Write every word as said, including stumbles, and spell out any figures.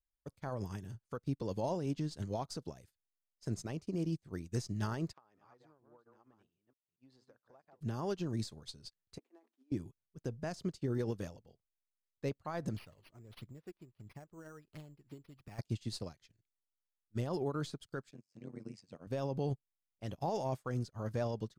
North Carolina for people of all ages and walks of life. Since nineteen eighty-three, this nine-time Eisner Award nominee uses their collective knowledge and resources to connect you with the best material available. They pride themselves on their significant contemporary and vintage back issue selection. Mail order subscriptions to new releases are available, and all offerings are available to